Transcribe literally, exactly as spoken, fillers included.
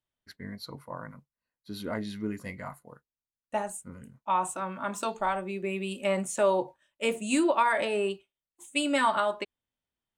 experience so far, and I'm just I just really thank God for it. That's mm-hmm. awesome. I'm so proud of you, baby. And so if you are a female out there